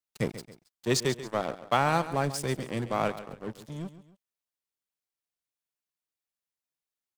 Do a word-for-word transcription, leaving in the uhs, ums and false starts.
case. This case provides five life-saving antibiotics for emergency use.